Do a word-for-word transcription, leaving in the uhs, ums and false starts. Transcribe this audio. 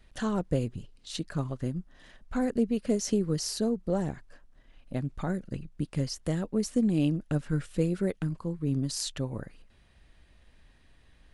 "Tar Baby," she called him, partly because he was so black, and partly because that was the name of her favorite Uncle Remus story.